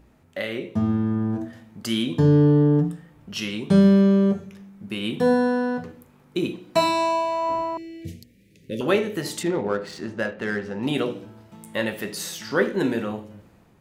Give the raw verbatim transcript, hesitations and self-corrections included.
A, D, G, B, E. Now the way that this tuner works is that there is a needle, and if it's straight in the middle,